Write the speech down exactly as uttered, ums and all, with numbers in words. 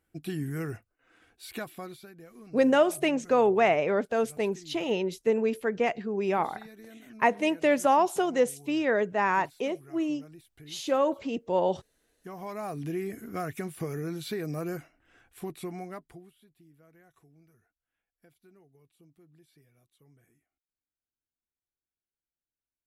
When those things go away, or if those things change, then we forget who we are. I think there's also this fear that if we show people fått så många positiva reaktioner efter något som publicerats om mig.